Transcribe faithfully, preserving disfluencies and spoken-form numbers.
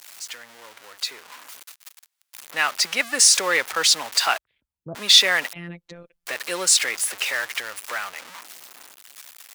during World War Two. Now, to give this story a personal touch, let me share an anecdote that illustrates the character of Browning.